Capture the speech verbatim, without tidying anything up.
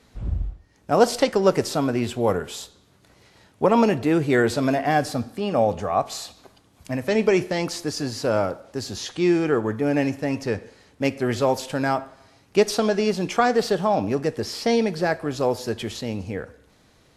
Now let's take a look at some of these waters. What I'm going to do here is I'm going to add some phenol drops. And if anybody thinks this is, uh, this is skewed or we're doing anything to make the results turn out, get some of these and try this at home. You'll get the same exact results that you're seeing here.